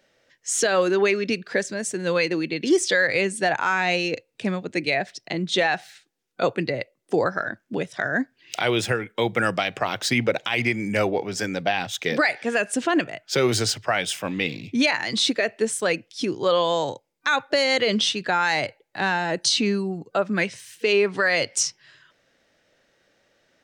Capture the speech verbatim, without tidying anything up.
So the way we did Christmas and the way that we did Easter is that I came up with the gift and Jeff opened it for her with her. I was her opener by proxy, but I didn't know what was in the basket. Right, because that's the fun of it. So it was a surprise for me. Yeah, and she got this like cute little outfit, and she got uh, two of my favorite